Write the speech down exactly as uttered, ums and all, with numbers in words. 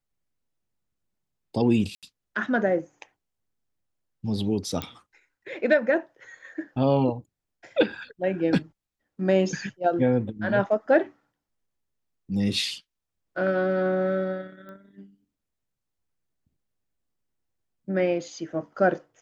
طويل. احمد عز. مظبوط صح. ايه ده بجد؟ اه. والله جامد. ماشي يلا. جامد انا والله. هفكر. ماشي. آه... ماشي فكرت.